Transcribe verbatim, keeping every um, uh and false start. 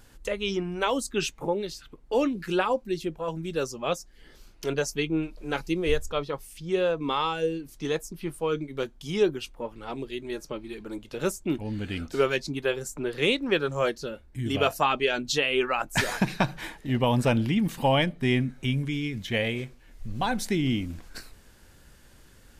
Decke hinausgesprungen. Ich dachte, unglaublich, wir brauchen wieder sowas. Und deswegen, nachdem wir jetzt, glaube ich, auch viermal die letzten vier Folgen über Gier gesprochen haben, reden wir jetzt mal wieder über den Gitarristen. Unbedingt. Über welchen Gitarristen reden wir denn heute, über. lieber Fabian J. Ratzak? Über unseren lieben Freund, den Yngwie J. Malmsteen.